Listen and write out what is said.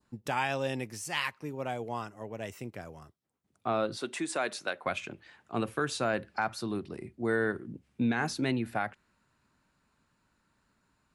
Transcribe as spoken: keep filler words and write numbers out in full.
dial in exactly what I want or what I think I want? Uh, so two sides to that question. On the first side, absolutely. Where mass manufacturing